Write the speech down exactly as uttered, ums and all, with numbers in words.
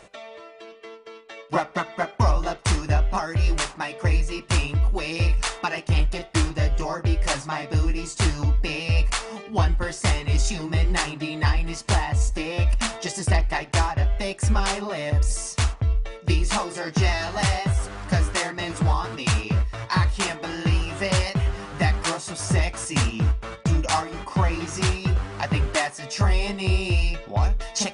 Rup, rup, rup, roll up to the party with my crazy pink wig, but I can't get through the door because my booty's too big. One percent is human, ninety-nine is plastic. Just a sec, I gotta fix my lips. These hoes are jealous, cause their mans want me. I can't believe it, that girl's so sexy. Dude, are you crazy? I think that's a tranny. What? Check